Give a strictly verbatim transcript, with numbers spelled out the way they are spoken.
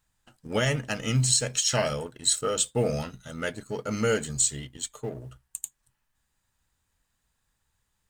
When an intersex child is first born, a medical emergency is called.